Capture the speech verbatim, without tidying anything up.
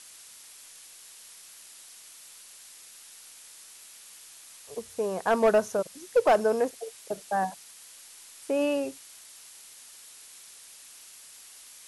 Sí, amoroso. Es que cuando uno está, está- sí,